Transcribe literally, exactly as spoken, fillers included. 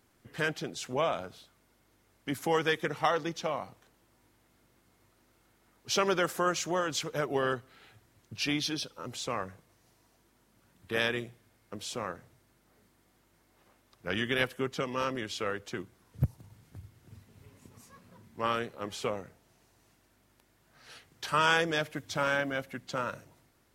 repentance was before they could hardly talk. Some of their first words were, Jesus, I'm sorry. Daddy, I'm sorry. Now you're going to have to go tell Mommy you're sorry too. Mommy, I'm sorry. Time after time after time.